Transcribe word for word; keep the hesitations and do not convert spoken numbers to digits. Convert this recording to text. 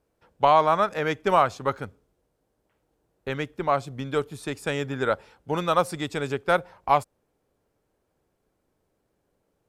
Bağlanan emekli maaşı bakın. Emekli maaşı bin dört yüz seksen yedi lira. Bununla nasıl geçinecekler? As-